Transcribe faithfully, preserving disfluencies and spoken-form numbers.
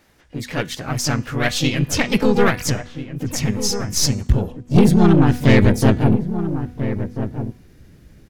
who's coached Ahsan Qureshi and technical director for tennis in Singapore. He's one of my favorites. I've had. He's one of my favorites. I've had.